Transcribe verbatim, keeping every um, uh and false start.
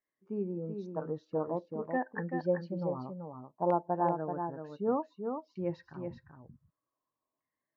Tiri o instal·lació elèctrica en vigència no alt, de la parada o atracció, si escau.